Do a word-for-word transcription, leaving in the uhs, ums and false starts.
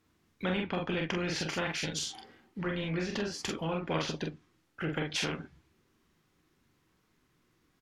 many popular tourist attractions, bringing visitors to all parts of the prefecture.